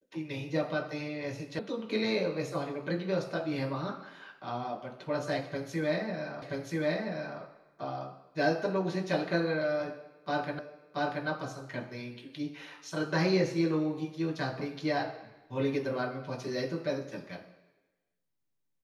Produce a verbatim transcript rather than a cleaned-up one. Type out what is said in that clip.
कि नहीं जा पाते हैं ऐसे, तो उनके लिए वैसे हेलीकॉप्टर की व्यवस्था भी है वहाँ, बट थोड़ा सा एक्सपेंसिव है एक्सपेंसिव है ज़्यादातर लोग उसे चलकर पार करना पार करना पसंद करते हैं, क्योंकि श्रद्धा ही ऐसी है लोगों की कि वो चाहते हैं कि यार भोले के दरबार में पहुंचे जाए तो पैदल चलकर।